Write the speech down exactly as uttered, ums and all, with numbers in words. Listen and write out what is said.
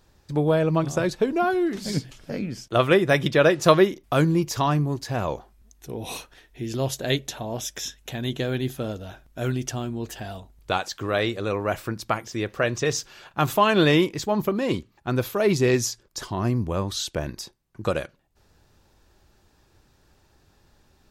whale amongst oh. those. Who knows? Who knows? Lovely. Thank you, Johnny. Tommy, only time will tell. Oh, he's lost eight tasks. Can he go any further? Only time will tell. That's great. A little reference back to The Apprentice. And finally, it's one for me. And the phrase is, time well spent. Got it.